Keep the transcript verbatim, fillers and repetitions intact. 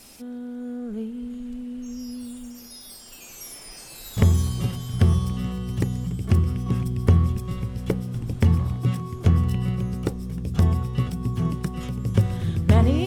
Many